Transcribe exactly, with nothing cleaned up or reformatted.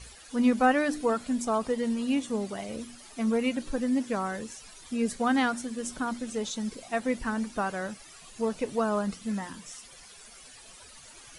When your butter is worked and salted in the usual way, and ready to put in the jars, use one ounce of this composition to every pound of butter. Work it well into the mass.